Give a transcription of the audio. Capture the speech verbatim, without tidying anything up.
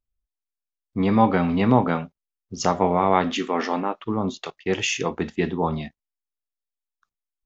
Nie mogę, nie mogę! — zawołała dziwożona, tuląc do piersi obydwie dłonie.